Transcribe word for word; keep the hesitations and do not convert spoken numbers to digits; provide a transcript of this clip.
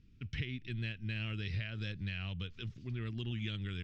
participate in that now, or they have that now, but if, when they were a little younger, they